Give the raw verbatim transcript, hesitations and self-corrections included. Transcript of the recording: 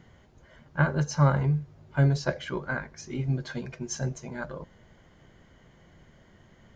At the time, homosexual acts even between consenting adults.